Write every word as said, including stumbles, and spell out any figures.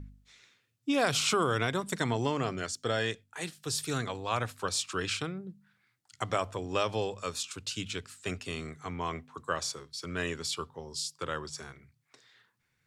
Yeah, sure. And I don't think I'm alone on this, but I, I was feeling a lot of frustration about the level of strategic thinking among progressives in many of the circles that I was in.